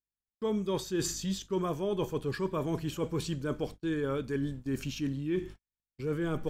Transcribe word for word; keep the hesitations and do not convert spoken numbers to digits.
comme dans C S six, comme avant dans Photoshop, avant qu'il soit possible d'importer euh, des, des fichiers liés, j'avais importé